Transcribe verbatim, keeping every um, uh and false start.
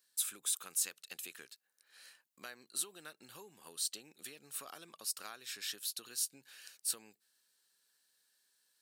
Flugskonzept entwickelt. Beim sogenannten Home Hosting werden vor allem australische Schiffstouristen zum